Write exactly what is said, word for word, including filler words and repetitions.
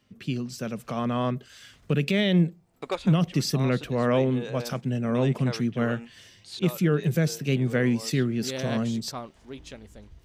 appeals that have gone on. But again, not dissimilar to our own, what's happened in our own country, where if you're investigating very serious yeah, crimes, can't reach anything.